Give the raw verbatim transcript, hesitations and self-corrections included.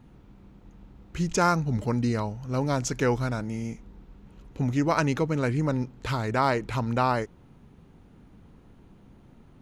พี่จ้างผมคนเดียวแล้วงานสเกลขนาดนี้ผมคิดว่าอันนี้ก็เป็นอะไรที่มันถ่ายได้ทำได้